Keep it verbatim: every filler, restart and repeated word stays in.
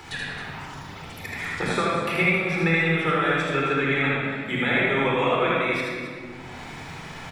Some kings' names are mentioned at the beginning. You might know a lot about these.